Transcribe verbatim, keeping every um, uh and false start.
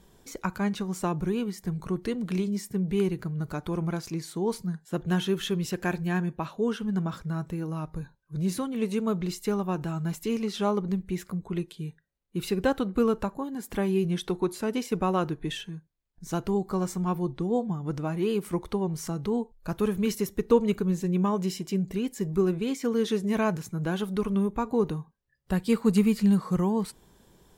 оканчивался обрывистым, крутым глинистым берегом, на котором росли сосны с обнажившимися корнями, похожими на мохнатые лапы. Внизу нелюдимо блестела вода, настеялись жалобным писком кулики. И всегда тут было такое настроение, что хоть садись и балладу пиши. Зато около самого дома, во дворе и фруктовом саду, который вместе с питомниками занимал десятин тридцать, было весело и жизнерадостно даже в дурную погоду. Таких удивительных роз,